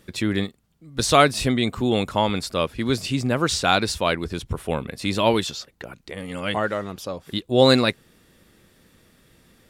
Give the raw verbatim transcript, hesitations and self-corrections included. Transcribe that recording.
Dude, and besides him being cool and calm and stuff, he was he's never satisfied with his performance. He's always just like, God damn, you know, like, hard on himself. Well, and like